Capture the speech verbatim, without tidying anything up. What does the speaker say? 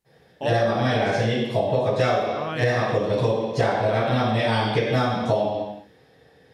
และมาไม่หลายชนิดของพวกข้าเจ้าได้รับผลกระทบจากระดับน้ำในอ่างเก็บน้ำของ